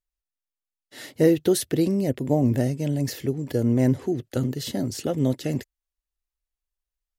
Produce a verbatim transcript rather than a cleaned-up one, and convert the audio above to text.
Jag är ute och springer på gångvägen längs floden med en hotande känsla av något jag inte...